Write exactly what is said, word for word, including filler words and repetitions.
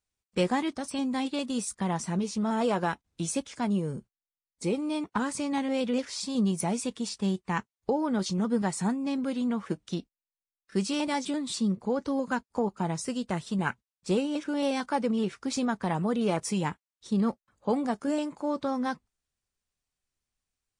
ベガルタ仙台レディスから鮫島彩が移籍加入。前年アーセナル エルエフシー に在籍していた大野忍がさんねんぶりの復帰。藤枝順心高等学校から杉田ひな、ジェイエフエー アカデミー福島から森谷津也、日野本学園高等学校。